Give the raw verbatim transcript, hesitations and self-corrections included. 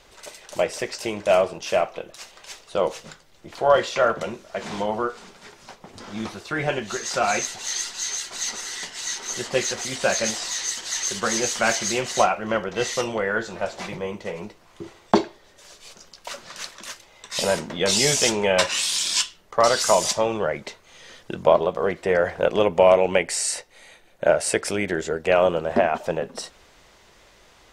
my sixteen thousand Shapton. So before I sharpen, I come over, use the three hundred grit size. Just takes a few seconds to bring this back to being flat. Remember, this one wears and has to be maintained. And I'm, I'm using a product called Hone-Right. There's a bottle of it right there. That little bottle makes uh, six liters or a gallon and a half, and it